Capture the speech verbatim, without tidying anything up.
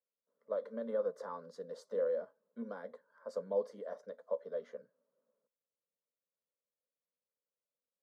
Like many other towns in Isteria, Umag has a multi-ethnic population.